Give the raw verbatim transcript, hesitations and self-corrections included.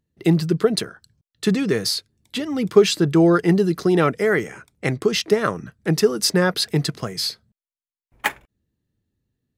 into the printer. To do this, gently push the door into the cleanout area and push down until it snaps into place.